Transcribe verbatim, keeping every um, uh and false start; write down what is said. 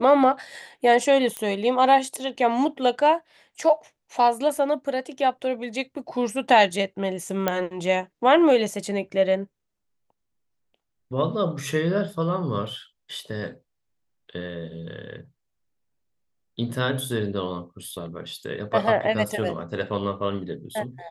Ama yani şöyle söyleyeyim, araştırırken mutlaka çok fazla sana pratik yaptırabilecek bir kursu tercih etmelisin bence. Var mı öyle seçeneklerin? Valla bu şeyler falan var. İşte eee, internet üzerinden olan kurslar var işte. Ya da Aha, evet, aplikasyonu evet. var. Telefondan falan gidebiliyorsun.